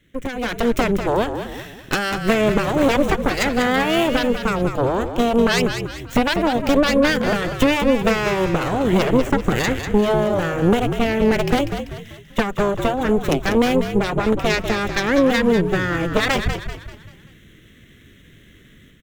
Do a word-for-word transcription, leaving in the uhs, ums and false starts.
Theo dõi chương trình của à, về bảo hiểm sức khỏe với văn phòng của Kim Anh. Thì văn phòng Kim Anh á, là chuyên về bảo hiểm sức khỏe như là Medicare, Medicaid cho cô chú anh chị em em và Obamacare cho cá nhân và gia đình.